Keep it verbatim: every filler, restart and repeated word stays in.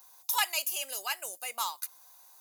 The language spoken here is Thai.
คนในทีมหรือว่าหนูไปบอก